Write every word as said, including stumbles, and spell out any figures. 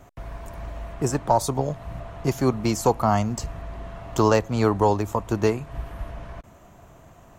Is it possible, if you would be so kind, to let me your Broly for today?